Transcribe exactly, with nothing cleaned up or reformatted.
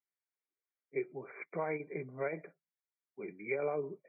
It was sprayed in red with yellow